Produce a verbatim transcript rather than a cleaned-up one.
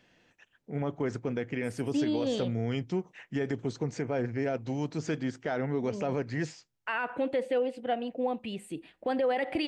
Uma coisa quando é criança e você gosta Sim, muito, e aí depois quando você vai ver adulto, você diz, caramba, eu sim. gostava disso. Aconteceu isso pra mim com One Piece. Quando eu era